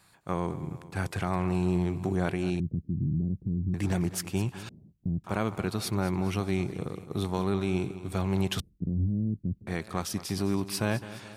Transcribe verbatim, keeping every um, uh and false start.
teatrálny, bujarý, dynamický. Práve preto sme mužovi zvolili veľmi niečo klasicizujúce,